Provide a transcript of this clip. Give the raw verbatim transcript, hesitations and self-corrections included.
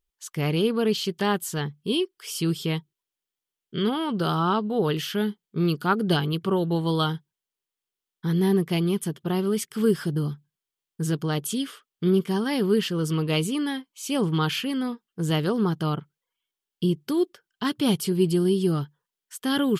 Скорей бы рассчитаться и к Ксюхе. Ну да, больше. Никогда не пробовала. Она, наконец, отправилась к выходу. Заплатив, Николай вышел из магазина, сел в машину, завел мотор. И тут опять увидел ее, старушку.